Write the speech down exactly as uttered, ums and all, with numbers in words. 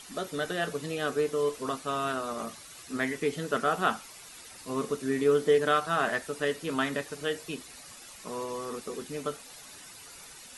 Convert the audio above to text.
बस मैं तो यार कुछ नहीं, यहाँ पे तो थोड़ा सा मेडिटेशन कर रहा था और कुछ वीडियोस देख रहा था एक्सरसाइज की, माइंड एक्सरसाइज की, और तो कुछ नहीं, बस